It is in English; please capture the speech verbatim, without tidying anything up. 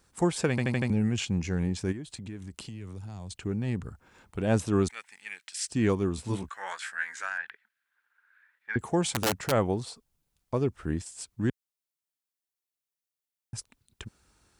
For setting their mission journeys, they used to give the key of the house to a neighbor, but as there was nothing in it to steal, there was little cause for anxiety. In the course of their travels, other priests realized to